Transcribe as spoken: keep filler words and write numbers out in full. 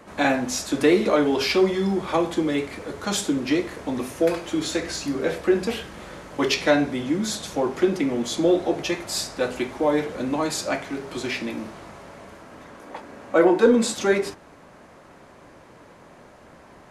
And today I will show you how to make a custom jig on the four two six U F printer, which can be used for printing on small objects that require a nice accurate positioning. I will demonstrate